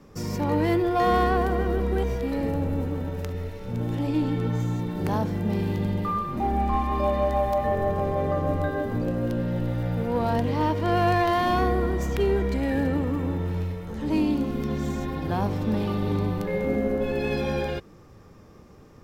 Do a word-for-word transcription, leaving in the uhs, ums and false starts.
So in love with you, please love me. Whatever else you do, please love me.